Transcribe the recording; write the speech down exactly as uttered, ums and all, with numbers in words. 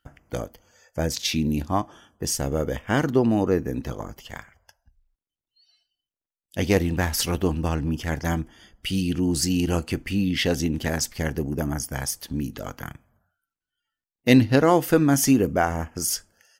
داد و از چینی ها به سبب هر دو مورد انتقاد کرد. اگر این بحث را دنبال می کردم پیروزی را که پیش از این کسب کرده بودم از دست می دادم. انحراف مسیر بحث